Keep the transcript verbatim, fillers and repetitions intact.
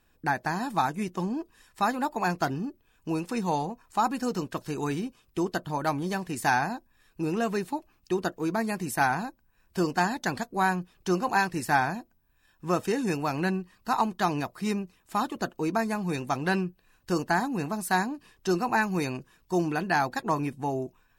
Đại tá Võ Duy Tuấn, Phó Giám đốc Công an tỉnh, Nguyễn Phi Hổ, Phó Bí thư Thường trực Thị ủy, Chủ tịch Hội đồng Nhân dân thị xã, Nguyễn Lê Vi Phúc, Chủ tịch Ủy ban nhân dân thị xã, Thượng tá Trần Khắc Quang, Trưởng Công an thị xã. Về phía huyện Vạn Ninh có ông Trần Ngọc Khiêm, Phó Chủ tịch Ủy ban nhân dân huyện Vạn Ninh, Thượng tá Nguyễn Văn Sáng, Trưởng Công an huyện cùng lãnh đạo các đội nghiệp vụ,